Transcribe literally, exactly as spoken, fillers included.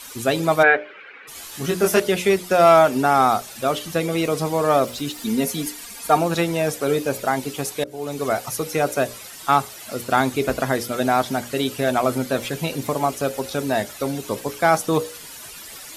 zajímavé. Můžete se těšit na další zajímavý rozhovor příští měsíc. Samozřejmě sledujte stránky České bowlingové asociace a stránky Petr Hajs novinář, na kterých naleznete všechny informace potřebné k tomuto podcastu.